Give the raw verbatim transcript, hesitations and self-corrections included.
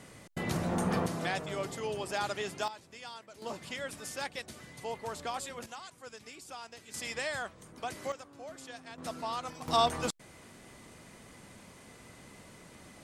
Matthew O'Toole was out of his Dodge Neon, but look, here's the second full course caution. It was not for the Nissan that you see there, but for the Porsche at the bottom of the